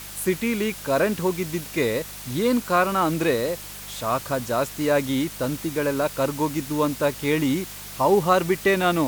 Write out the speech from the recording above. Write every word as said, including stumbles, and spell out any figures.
ಸಿಟಿಲಿ ಕರೆಂಟ್ ಹೋಗಿದ್ದಿದ್ಕೆ ಏನ್ ಕಾರಣ ಅಂದ್ರೆ ಶಾಖ ಜಾಸ್ತಿಯಾಗಿ ತಂತಿಗಳೆಲ್ಲ ಕರ್ಗೋಗಿದ್ವು ಅಂತ ಕೇಳಿ ಹೌಹಾರ್ಬಿಟ್ಟೆ ನಾನು.